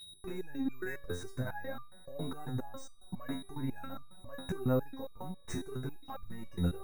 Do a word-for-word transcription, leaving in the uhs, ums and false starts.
ലൈവിലൂടെ പ്രശസ്തനായ ഓംകാർ ദാസ് മണിപ്പൂരിയാണ് മറ്റുള്ളവർക്കൊപ്പം ചിത്രത്തിൽ അഭിനയിക്കുന്നത്.